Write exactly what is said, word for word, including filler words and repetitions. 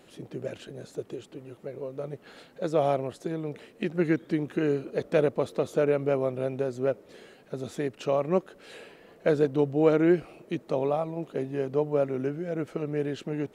szintű versenyeztetést tudjuk megoldani. Ez a hármas célunk. Itt mögöttünk egy terepasztalszerűen be van rendezve ez a szép csarnok. Ez egy dobóerő, itt ahol állunk, egy dobóerő, lövőerő fölmérés mögött.